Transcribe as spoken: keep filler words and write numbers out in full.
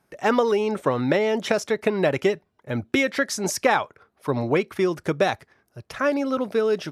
Emmeline from Manchester, Connecticut, and Beatrix and Scout from Wakefield, Quebec, a tiny little village